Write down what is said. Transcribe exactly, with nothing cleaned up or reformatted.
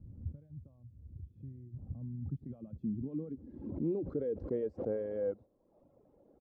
diferența și am câștigat la cinci goluri. Nu cred că este